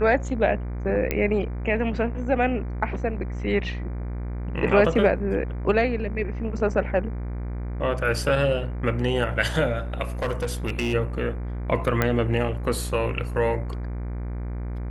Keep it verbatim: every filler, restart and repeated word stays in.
دلوقتي بقت يعني كانت المسلسلات زمان احسن بكثير. أمم، دلوقتي بقت أعتقد قليل لما يبقى فيه مسلسل حلو. اه تحسها مبنية على أفكار تسويقية وكده، أكتر ما هي مبنية على القصة والإخراج.